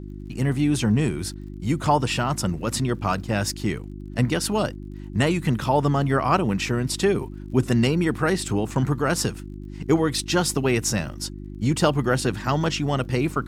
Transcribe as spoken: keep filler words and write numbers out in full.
Interviews or news, you call the shots on what's in your podcast queue. And guess what? Now you can call them on your auto insurance too with the Name Your Price tool from Progressive. It works just the way it sounds. You tell Progressive how much you want to pay for